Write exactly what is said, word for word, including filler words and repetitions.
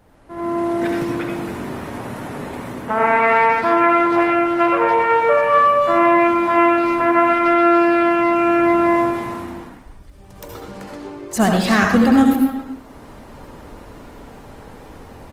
สวัสดีค่ะคุณกำลัง